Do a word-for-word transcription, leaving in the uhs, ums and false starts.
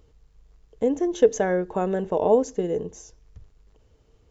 Internships are a requirement for all students